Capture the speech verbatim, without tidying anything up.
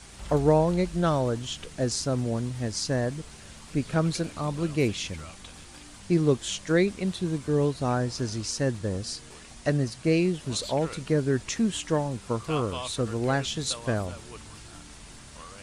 A wrong acknowledged, as someone has said, becomes an obligation. He looked straight into the girl's eyes as he said this, and his gaze was altogether too strong for her, so the lashes fell.